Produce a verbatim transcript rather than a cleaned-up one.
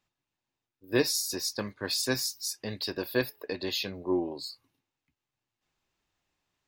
This system persists into the fifth edition rules.